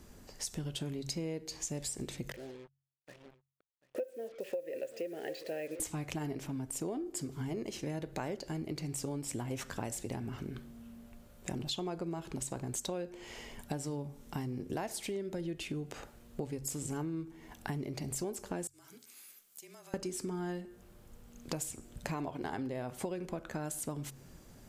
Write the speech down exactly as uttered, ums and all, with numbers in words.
Spiritualität, Selbstentwicklung. Kurz noch, bevor wir in das Thema einsteigen, zwei kleine Informationen. Zum einen, ich werde bald einen Intentions-Live-Kreis wieder machen. Wir haben das schon mal gemacht und das war ganz toll. Also ein Livestream bei YouTube, wo wir zusammen einen Intentionskreis machen. Thema war diesmal, das kam auch in einem der vorigen Podcasts, warum